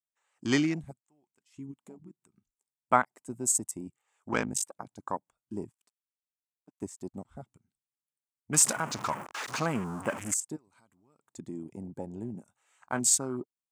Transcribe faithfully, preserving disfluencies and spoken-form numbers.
Lillian had thought that she would go with them, back to the city where Mister Attercop lived. But this did not happen. Mister Attercop claimed that he still had work to do in Ben Luna, and so